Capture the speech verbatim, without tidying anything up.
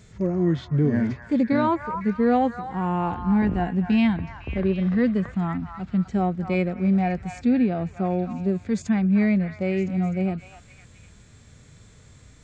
four hours doing. See, the girls, the girls, uh, nor the, the band had even heard this song up until the day that we met at the studio. So the first time hearing it, they, you know, they had